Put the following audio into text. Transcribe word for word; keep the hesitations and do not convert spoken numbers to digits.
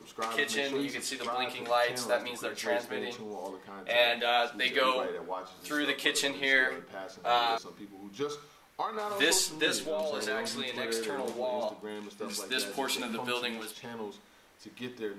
Subscribe kitchen. Sure you, you can see the blinking lights. That means they're transmitting. The and uh, they go through the kitchen here. Uh, Some people who just are not this this wall is actually an external wall. This, this portion of the building was channels to get their